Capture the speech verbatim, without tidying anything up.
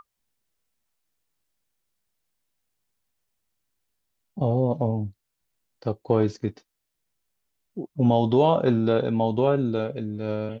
اه اه. طب كويس جدا. وموضوع ال- موضوع